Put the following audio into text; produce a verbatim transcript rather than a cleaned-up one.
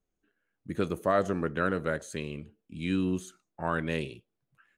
because the Pfizer and Moderna vaccine use R N A.